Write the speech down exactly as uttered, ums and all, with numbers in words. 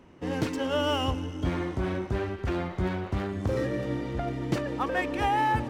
I'm making